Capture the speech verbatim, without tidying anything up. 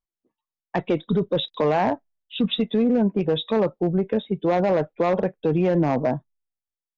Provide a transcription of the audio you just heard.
Aquest grup escolar substituí l'antiga escola pública situada a l'actual rectoria nova.